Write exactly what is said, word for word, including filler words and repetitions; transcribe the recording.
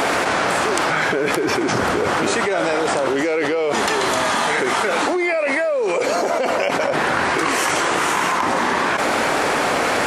You should get on the other side. We gotta go. We gotta go.